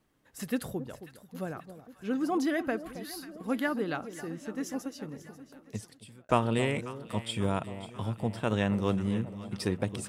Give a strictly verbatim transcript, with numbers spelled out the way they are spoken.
C'était trop bien. Voilà. Je ne vous en dirai pas plus. Regardez-la, c'est- c'était sensationnel. Est-ce que tu veux parler quand tu as rencontré Adrian Grenier et que tu savais pas qui